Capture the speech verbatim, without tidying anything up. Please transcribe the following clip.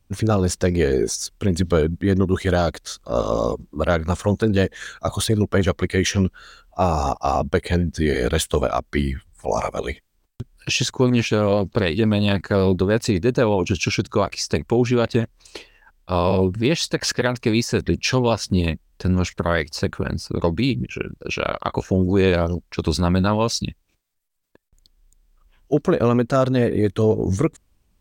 finálny stack je v princípe jednoduchý React, uh, React na frontende ako single page application a, a backend je restové á pé v Laraveli. Ešte skôr, než prejdeme nejak do viacerých detailov, že čo všetko, aký stack používate, uh, vieš tak skrátke vysvetliť, čo vlastne ten váš projekt Sequence robí, že, že ako funguje a čo to znamená vlastne? Úplne elementárne je to work